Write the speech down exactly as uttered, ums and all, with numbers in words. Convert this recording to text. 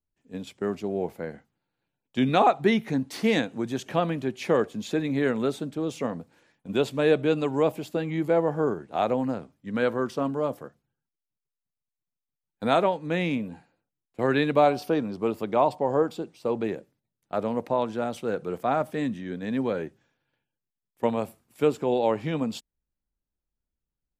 in spiritual warfare. Do not be content with just coming to church and sitting here and listening to a sermon. And this may have been the roughest thing you've ever heard. I don't know. You may have heard some rougher. And I don't mean to hurt anybody's feelings, but if the gospel hurts it, so be it. I don't apologize for that. But if I offend you in any way, from a physical or human standpoint,